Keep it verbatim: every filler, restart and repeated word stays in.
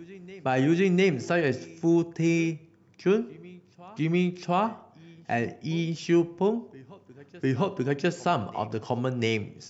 by using names such as Foo Tee Jun, Jimmy Chua, and Yee Siew Pun. We hope to capture some of the common names.